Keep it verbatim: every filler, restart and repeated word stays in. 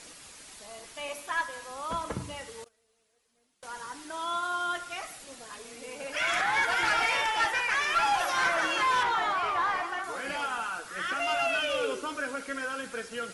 certeza de dónde duermen todas las noches su baile. Buenas, ¿están mal hablando de los hombres o es que me da la impresión?